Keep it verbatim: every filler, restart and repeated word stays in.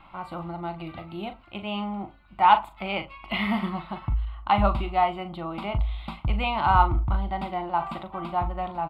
Masuk magmagyo lagi. I think that's it. I hope you guys enjoyed it. I think um makita na dan lagsa to kuri dan dan lag